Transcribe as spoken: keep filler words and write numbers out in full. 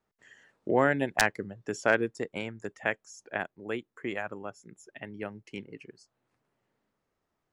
Warren and Ackerman decided to aim the text at late pre-adolescents and young teenagers.